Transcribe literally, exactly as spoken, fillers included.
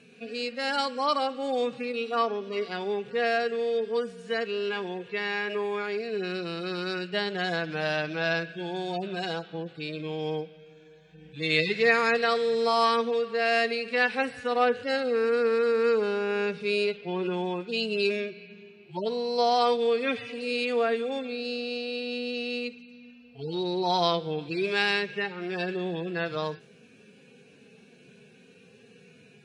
إذا ضربوا في الأرض أو كانوا غزا لو كانوا عندنا ما ماتوا وما قتلوا ليجعل الله ذلك حسرة في قلوبهم والله يحيي ويميت والله بما تعملون بصير.